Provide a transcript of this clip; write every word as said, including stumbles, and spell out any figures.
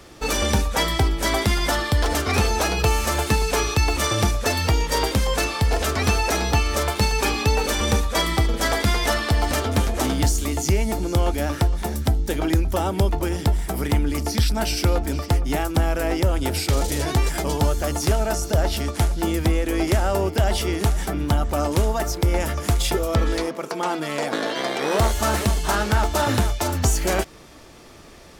Если денег много, так, блин, помог бы. В Рим летишь на шопинг, я на районе в шопе. Вот отдел раздачи, не верю я удачи. На полу во тьме черные портмоне. Опа, Анапа, схожу.